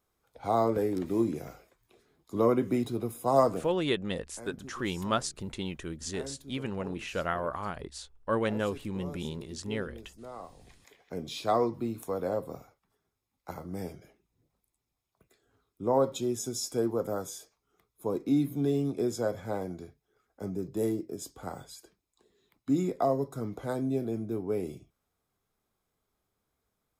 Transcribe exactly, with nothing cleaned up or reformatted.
Hallelujah. Glory be to the Father. Fully admits that the tree must continue to exist even when we shut our eyes, or when no human being is near it. Now and shall be forever. Amen. Lord Jesus, stay with us, for evening is at hand, and the day is past. Be our companion in the way,